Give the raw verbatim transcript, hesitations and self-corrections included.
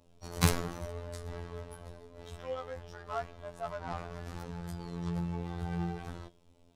Store of entry, mate. Let's have an hour.